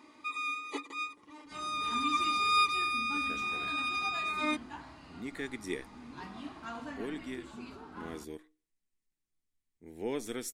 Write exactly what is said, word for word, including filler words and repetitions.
Никогде. Ольги Мазур. Возраст